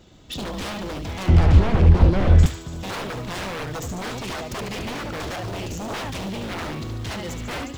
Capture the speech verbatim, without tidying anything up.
People handling and athletic alerts. The power of this multi-activity vehicle that weighs more than behind and is priced